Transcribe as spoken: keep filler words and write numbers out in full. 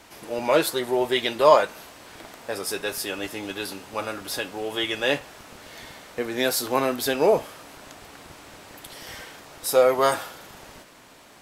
or mostly raw vegan diet. As I said, that's the only thing that isn't one hundred percent raw vegan there. Everything else is one hundred percent raw. So uh,